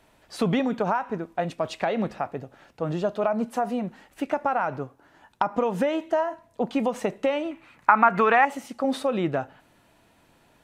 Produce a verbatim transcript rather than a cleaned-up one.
Subir muito rápido, a gente pode cair muito rápido. Tondija Torah Nitzavim, fica parado. Aproveita o que você tem, amadurece e se consolida.